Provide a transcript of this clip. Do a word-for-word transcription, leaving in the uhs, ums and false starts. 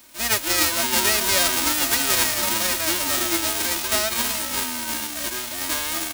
dire che l'Accademia, come sapete, è un paese con trenta anni,